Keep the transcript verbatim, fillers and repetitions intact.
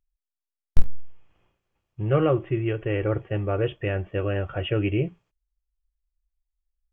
Nola utzi diote erortzen babespean zegoen Khaxoggiri?